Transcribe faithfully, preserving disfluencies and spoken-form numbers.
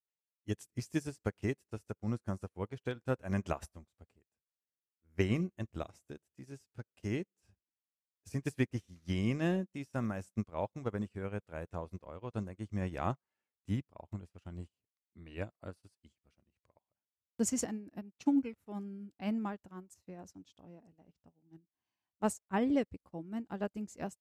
Jetzt ist dieses Paket, das der Bundeskanzler vorgestellt hat, ein Entlastungspaket. Wen entlastet dieses Paket? Sind es wirklich jene, die es am meisten brauchen? Weil wenn ich höre dreitausend Euro, dann denke ich mir, ja, die brauchen das wahrscheinlich mehr, als es ich wahrscheinlich brauche. Das ist ein, ein Dschungel von Einmaltransfers und Steuererleichterungen. Was alle bekommen, allerdings erst